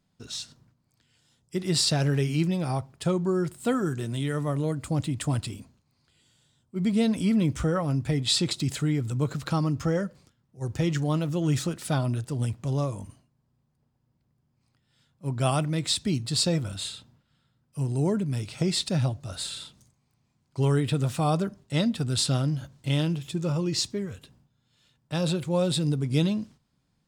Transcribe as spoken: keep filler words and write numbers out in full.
It is Saturday evening, October third, in the year of our Lord twenty twenty. We begin evening prayer on page sixty-three of the Book of Common Prayer, or page one of the leaflet found at the link below. O God, make speed to save us. O Lord, make haste to help us. Glory to the Father, and to the Son, and to the Holy Spirit, as it was in the beginning,